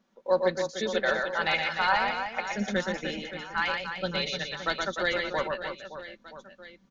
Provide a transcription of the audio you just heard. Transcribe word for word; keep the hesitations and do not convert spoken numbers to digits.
Orbit's Jupiter on a high eccentricity and high inclination retrograde orbit.